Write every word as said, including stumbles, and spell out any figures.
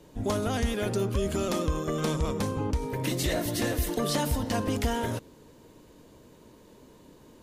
Wallahi natapika. Jeff Jeff ushafuta pika.